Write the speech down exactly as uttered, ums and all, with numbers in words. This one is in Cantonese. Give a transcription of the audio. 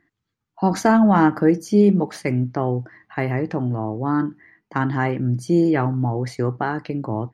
學生話佢知木城道係喺銅鑼灣，但係唔知有冇小巴經嗰度